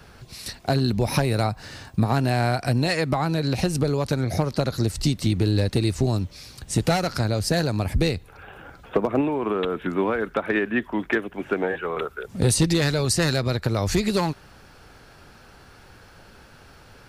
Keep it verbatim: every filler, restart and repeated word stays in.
البحيرة. معنا النائب عن الحزب الوطني الحر طارق الفتيتي بالتليفون. سي طارق اهلا وسهلا مرحبا. صباح النور سي زهير، تحية ليك وكافة مستمعي جوهر. يا سيدي اهلا وسهلا بارك الله فيك. دونك